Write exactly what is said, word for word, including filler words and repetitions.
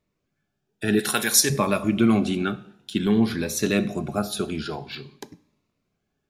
Elle est traversée par la rue Delandine qui longe la célèbre brasserie Georges.